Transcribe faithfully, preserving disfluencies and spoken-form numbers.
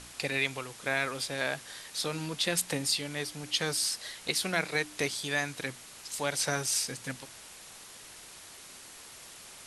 querer involucrar, o sea, son muchas tensiones, muchas, es una red tejida entre fuerzas, entre